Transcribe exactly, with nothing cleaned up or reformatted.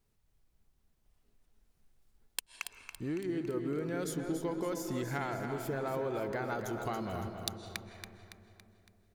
U A W nye suku kɔkɔ si hea nufialawo le Ghana dukɔa me.